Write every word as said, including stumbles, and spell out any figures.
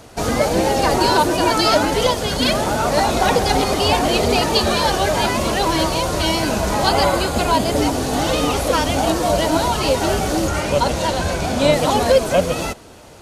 ये